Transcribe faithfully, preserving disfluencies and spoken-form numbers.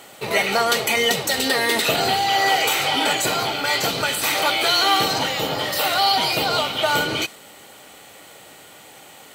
넌 달랐잖아. 나 정말 정말 슬펐던